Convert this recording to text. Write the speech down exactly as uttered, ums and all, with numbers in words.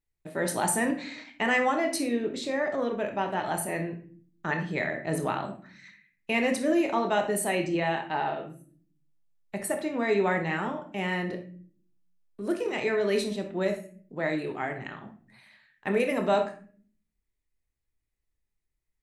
first lesson. And I wanted to share a little bit about that lesson on here as well. And it's really all about this idea of accepting where you are now and looking at your relationship with where you are now. I'm reading a book